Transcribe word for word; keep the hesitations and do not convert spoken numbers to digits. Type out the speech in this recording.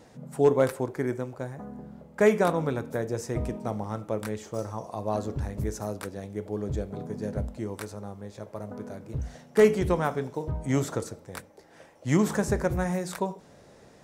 Four by four के rhythm का है। कई गानों में लगता है जैसे कितना महान परमेश्वर, हम आवाज़ उठाएंगे, साज बजाएंगे, बोलो जय मिलकर जय, रब की होवे सना हमेशा, परम पिता की। कई गीतों में आप इनको यूज़ कर सकते हैं। यूज़ कैसे करना है इसको?